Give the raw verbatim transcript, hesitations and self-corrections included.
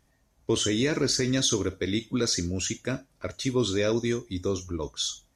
Poseía reseñas sobre películas y música, archivos de audio y dos blogs.